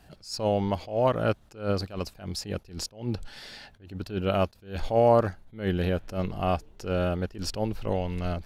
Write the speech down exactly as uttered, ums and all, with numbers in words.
som har ett så kallat fem C-tillstånd, vilket betyder att vi har möjligheten att med tillstånd från